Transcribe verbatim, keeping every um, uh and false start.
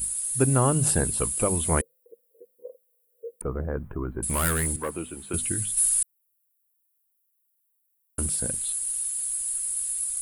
The nonsense of fellows like Featherhead to his admiring brothers and sisters. Nonsense.